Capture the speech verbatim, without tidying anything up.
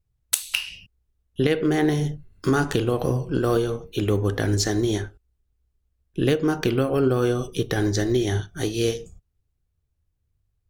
Leb mene ma kilwoko loyo i lobo Tanzania? Leb ma kilwoko loyo i Tanzania aye.